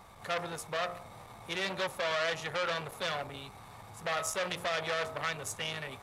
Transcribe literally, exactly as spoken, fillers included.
cover this buck. He didn't go far, as you heard on the film. He was about seventy-five yards behind the stand, and he